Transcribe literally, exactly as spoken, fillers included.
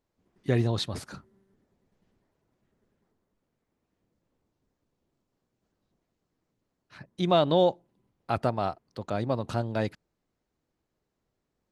やり直しますか？今の頭とか今の考え